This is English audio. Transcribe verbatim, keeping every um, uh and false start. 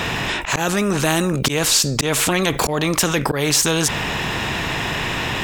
having then gifts differing according to the grace that is